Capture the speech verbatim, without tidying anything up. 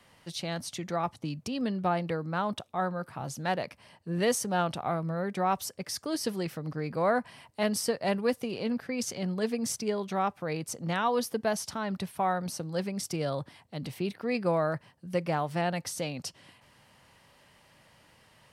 a chance to drop the Demon Binder Mount Armor cosmetic. This Mount Armor drops exclusively from Grigor, and so and with the increase in Living Steel drop rates, now is the best time to farm some Living Steel and defeat Grigor, the Galvanic Saint.